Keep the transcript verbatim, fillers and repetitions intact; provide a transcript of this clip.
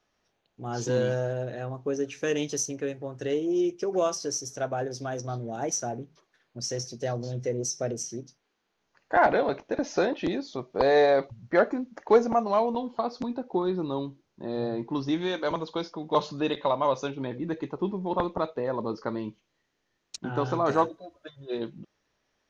Mas uh, é uma coisa diferente, assim, que eu encontrei e que eu gosto desses trabalhos mais manuais, sabe? Não sei se tu tem algum interesse parecido. Caramba, que interessante isso. É, pior que coisa manual eu não faço muita coisa, não. É, inclusive, é uma das coisas que eu gosto de reclamar bastante na minha vida, que tá tudo voltado pra tela, basicamente. Então, ah, sei lá, tá. eu jogo um pouco de